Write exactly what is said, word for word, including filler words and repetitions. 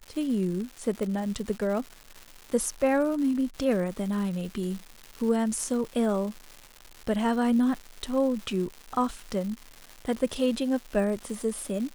"To you," said the nun to the girl, "the sparrow may be dearer than I may be, who am so ill. But have I not told you often that the caging of birds is a sin?